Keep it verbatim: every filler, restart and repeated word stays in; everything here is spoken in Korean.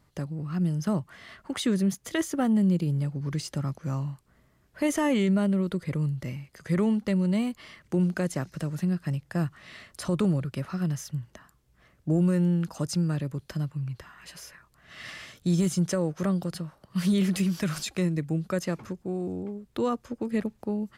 다고 하면서 혹시 요즘 스트레스 받는 일이 있냐고 물으시더라고요. 회사 일만으로도 괴로운데 그 괴로움 때문에 몸까지 아프다고 생각하니까 저도 모르게 화가 났습니다. 몸은 거짓말을 못하나 봅니다 하셨어요. 이게 진짜 억울한 거죠. 일도 힘들어 죽겠는데 몸까지 아프고 또 아프고 괴롭고